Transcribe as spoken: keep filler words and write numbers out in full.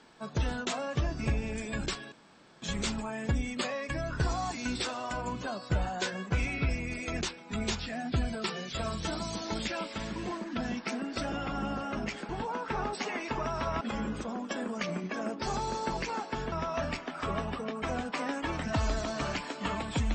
这么决定，因为你每个挥手的反应，你浅浅的微笑就像我每个家，我好喜欢迎风吹过你的头发，厚厚的甜蜜感。